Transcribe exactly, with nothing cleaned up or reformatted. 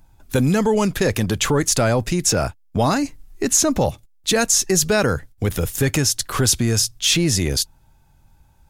the number one pick in Detroit-style pizza. Why? It's simple. Jets is better. With the thickest, crispiest, cheesiest.